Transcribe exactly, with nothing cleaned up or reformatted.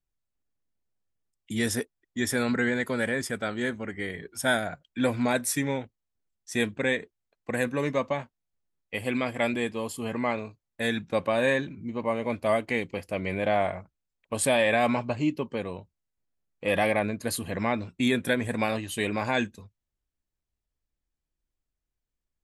Y ese, y ese nombre viene con herencia también, porque, o sea, los máximos siempre, por ejemplo, mi papá es el más grande de todos sus hermanos. El papá de él, mi papá me contaba que pues también era, o sea, era más bajito, pero era grande entre sus hermanos. Y entre mis hermanos yo soy el más alto.